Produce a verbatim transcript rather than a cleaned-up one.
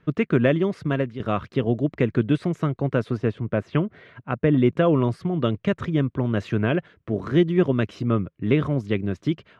Notez que l'Alliance Maladies Rares, qui regroupe quelques deux cent cinquante associations de patients, appelle l'État au lancement d'un quatrième plan national pour réduire au maximumum l'errance diagnostique